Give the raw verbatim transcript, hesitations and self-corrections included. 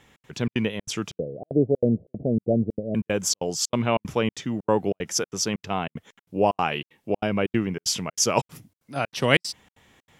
attempting to answer today. Obviously, I'm playing Dungeon and Dead Cells. Somehow I'm playing two roguelikes at the same time. Why? Why am I doing this to myself? Uh, choice?